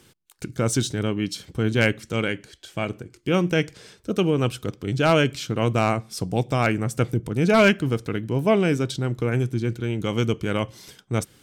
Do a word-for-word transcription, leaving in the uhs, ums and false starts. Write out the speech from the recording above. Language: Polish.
klasycznie robić poniedziałek, wtorek, czwartek, piątek, to to było na przykład poniedziałek, środa, sobota i następny poniedziałek, we wtorek było wolne i zaczynałem kolejny tydzień treningowy dopiero na